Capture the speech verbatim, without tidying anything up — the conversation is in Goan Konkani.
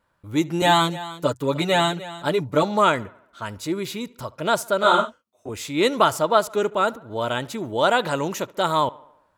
विज्ञान, तत्वगिन्यान आनी ब्रह्मांड हांचेविशीं थकनासतना खोशयेन भासाभास करपांत वरांचीं वरां घालोवंक शकतां हांव.